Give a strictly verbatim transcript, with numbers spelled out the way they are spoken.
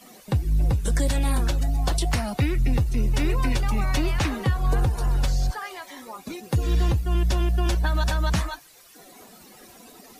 Look at her now, what's your problem? Mm mm mm mm mm mm mm. Shine up and walk. I'm a, I'm a, I'm a.